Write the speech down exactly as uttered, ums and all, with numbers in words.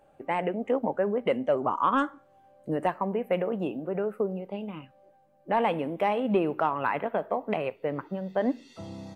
Người ta đứng trước một cái quyết định từ bỏ, người ta không biết phải đối diện với đối phương như thế nào. Đó là những cái điều còn lại rất là tốt đẹp về mặt nhân tính.